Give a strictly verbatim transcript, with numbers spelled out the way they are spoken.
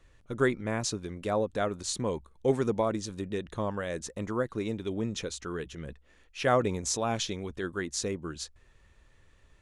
A great mass of them galloped out of the smoke, over the bodies of their dead comrades, and directly into the Winchester regiment, shouting and slashing with their great sabers.